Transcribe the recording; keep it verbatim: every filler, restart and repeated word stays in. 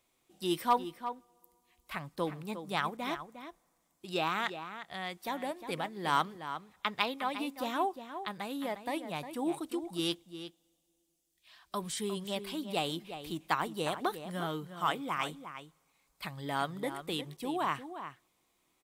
Gì không? Gì không? Thằng Tùng nhanh nhảu đáp. Dạ, à, cháu đến tìm anh Lợm. Anh ấy nói với cháu, anh ấy tới nhà chú có chút việc. Ông Suy nghe thấy vậy thì tỏ vẻ bất ngờ hỏi lại. Thằng Lợm đến tìm chú à?